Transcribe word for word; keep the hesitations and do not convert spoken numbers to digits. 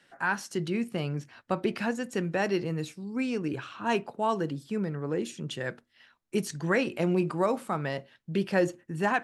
asked to do things, but because it's embedded in this really high quality human relationship, it's great. And we grow from it because that